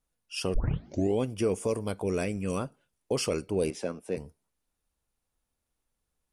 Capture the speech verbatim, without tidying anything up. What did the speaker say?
Sorkuonjo formako lainoa oso altua izan zen.